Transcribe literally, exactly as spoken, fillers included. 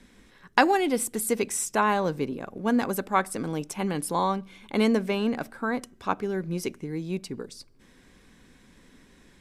I wanted a specific style of video, one that was approximately ten minutes long and in the vein of current popular music theory YouTubers.